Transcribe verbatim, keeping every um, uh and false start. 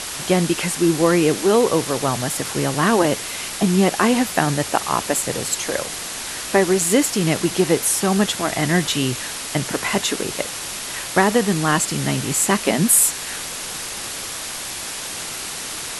Again, because we worry it will overwhelm us if we allow it, and yet I have found that the opposite is true. By resisting it, we give it so much more energy and perpetuate it. Rather than lasting ninety seconds,